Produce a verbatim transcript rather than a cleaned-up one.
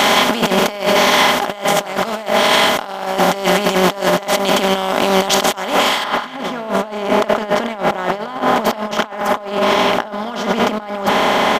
vidim te red flagove, da vidim da definitivno im nešto fali, ali tako da tu nema pravila, postoji muškarac koji može biti manje